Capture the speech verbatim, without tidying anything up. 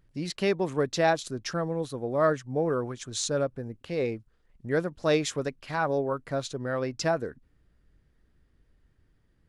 These cables were attached to the terminals of a large motor which was set up in the cave, near the place where the cattle were customarily tethered.